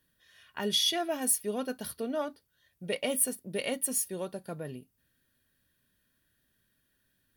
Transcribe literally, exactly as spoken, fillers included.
על שבע הספירות התחתונות בעץ, בעץ הספירות הקבלי.